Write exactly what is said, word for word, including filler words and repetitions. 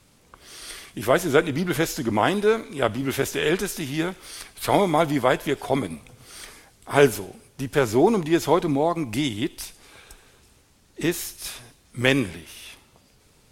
Ich weiß, ihr seid eine bibelfeste Gemeinde, ja, bibelfeste Älteste hier. Schauen wir mal, wie weit wir kommen. Also, die Person, um die es heute Morgen geht, ist männlich.